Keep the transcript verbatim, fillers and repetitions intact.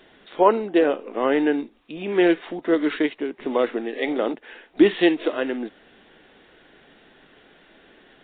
von der reinen E-Mail-Footer-Geschichte, zum Beispiel in England, bis hin zu einem